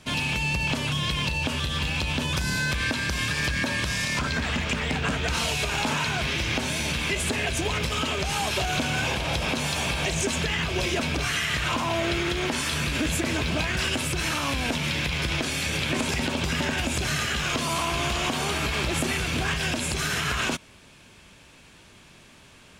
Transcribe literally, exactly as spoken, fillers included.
One more over. It's just there where you're bound. This ain't a bad sound. This ain't a bad sound. This ain't a bad sound.